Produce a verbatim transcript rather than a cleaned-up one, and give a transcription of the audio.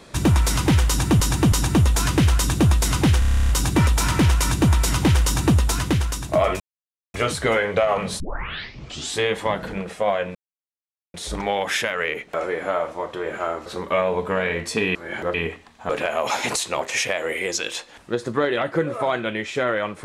I'm just going down to see if I can find some more sherry. What do we have? What do we have? Some Earl Grey tea. We have the hotel. It's not sherry, is it? Mister Brady, I couldn't find any sherry, unfortunately.